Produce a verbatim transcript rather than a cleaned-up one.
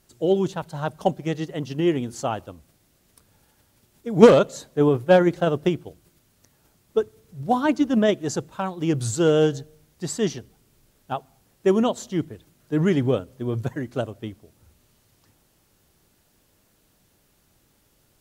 all which have to have complicated engineering inside them. It worked. They were very clever people. But why did they make this apparently absurd decision? Now, they were not stupid. They really weren't. They were very clever people.